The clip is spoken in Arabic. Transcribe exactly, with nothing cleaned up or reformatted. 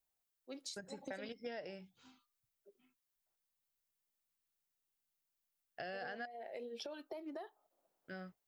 وانت كنت طبختي في بتعملي فيها ايه؟ آه انا. ال- الشغل التاني ده. اه.